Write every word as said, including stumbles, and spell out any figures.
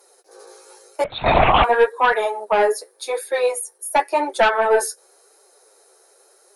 The kick on the recording was Giuffre's second drummerless